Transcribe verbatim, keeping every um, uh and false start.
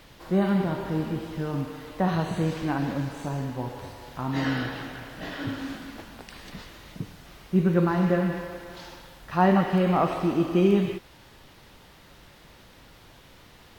während der Predigt hören. Der Herr segne an uns sein Wort. Amen. Liebe Gemeinde, keiner käme auf die Idee,